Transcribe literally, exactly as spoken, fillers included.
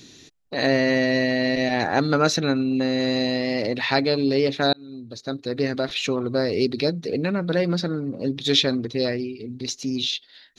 آه، اما مثلا آه، الحاجه اللي هي فعلا بستمتع بيها بقى في الشغل بقى ايه بجد، ان انا بلاقي مثلا البوزيشن بتاعي البرستيج،